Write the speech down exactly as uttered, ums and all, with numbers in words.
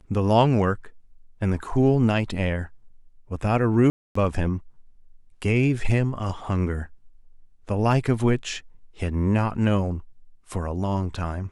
the long work and the cool night air, without a roof above him, gave him a hunger, the like of which he had not known for a long time.